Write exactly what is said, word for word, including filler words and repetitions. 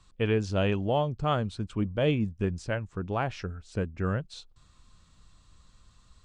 "It is a long time since we bathed in Sanford Lasher," said Durrance.